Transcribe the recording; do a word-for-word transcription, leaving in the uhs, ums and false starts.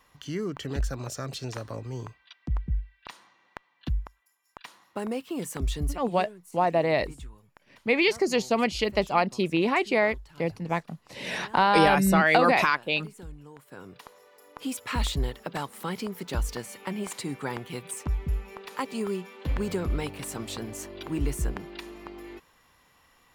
you to make some assumptions about me. By making assumptions, I don't know what why that is. Maybe just because there's so much shit that's on T V. Hi, Jared. Jared's in the background. Um, yeah, sorry, okay. We're packing. He's passionate about fighting for justice and his two grandkids. At U I, we don't make assumptions. We listen.